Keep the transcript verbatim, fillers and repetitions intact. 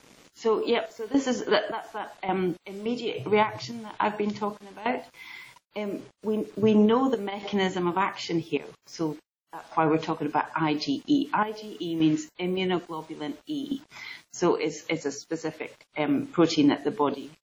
So, yeah, so this is that, that's that um, immediate reaction that I've been talking about. Um, we, we know the mechanism of action here, so that's why we're talking about I G E. I G E means immunoglobulin E, so it's, it's a specific um, protein that the body